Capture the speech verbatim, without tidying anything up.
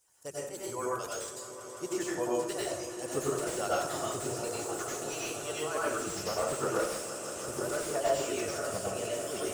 that fit your budget. Get your quote today at Progressive dot com. Progressive has the insurance company